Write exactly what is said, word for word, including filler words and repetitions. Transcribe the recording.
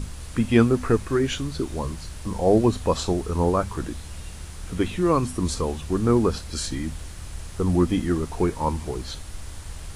began their preparations at once, and all was bustle and alacrity, for the Hurons themselves were no less deceived than were the Iroquois envoys.